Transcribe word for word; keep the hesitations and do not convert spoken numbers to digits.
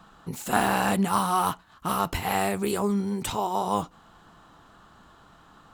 Inferna aperiuntur.